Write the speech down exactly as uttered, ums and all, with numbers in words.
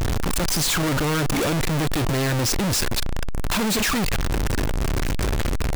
professes to regard the unconvicted man as innocent. How does it treat him?